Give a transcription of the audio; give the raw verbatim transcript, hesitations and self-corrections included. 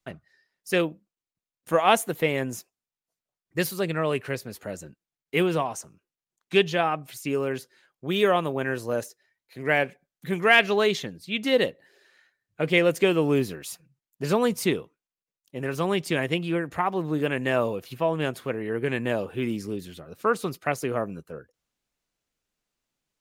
So for us, the fans, this was like an early Christmas present. It was awesome. Good job, Steelers. We are on the winners list. Congrat- congratulations. You did it. Okay, let's go to the losers. There's only two. And there's only two. And I think you're probably going to know, if you follow me on Twitter, you're going to know who these losers are. The first one's Presley Harvin the third.